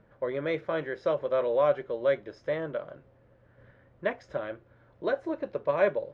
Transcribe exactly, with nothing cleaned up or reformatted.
or you may find yourself without a logical leg to stand on. Next time, let's look at the Bible